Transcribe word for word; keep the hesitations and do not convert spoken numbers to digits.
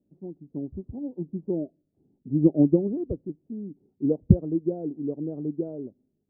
qui sont en souffrance ou qui sont, disons, en danger, parce que si leur père légal ou leur mère légale